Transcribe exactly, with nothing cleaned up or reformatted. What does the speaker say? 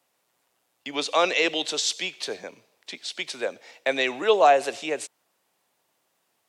He was unable to speak to him, to speak to them, and they realized that he had